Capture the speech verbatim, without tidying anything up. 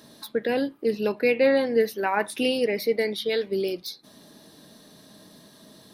Hospital is located in this largely residential village.